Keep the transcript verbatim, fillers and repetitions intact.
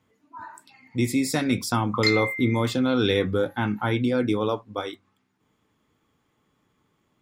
This is an example of emotional labor, an idea developed by